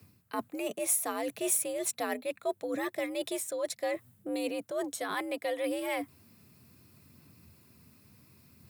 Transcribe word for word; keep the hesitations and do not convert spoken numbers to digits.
अपने इस साल के सेल्स टारगेट को पूरा करने की सोचकर मेरी तो जान निकल रही है।